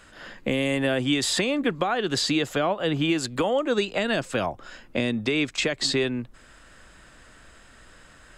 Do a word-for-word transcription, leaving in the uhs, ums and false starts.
And uh, he is saying goodbye to the C F L, and he is going to the N F L. And Dave checks in